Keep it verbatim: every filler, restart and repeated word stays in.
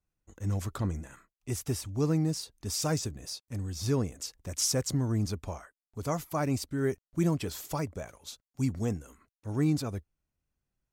in overcoming them. It's this willingness, decisiveness, and resilience that sets Marines apart. With our fighting spirit, we don't just fight battles, we win them. Marines are the